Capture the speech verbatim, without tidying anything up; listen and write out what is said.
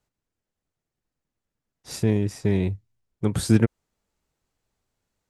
Sim, sim. Não preciso.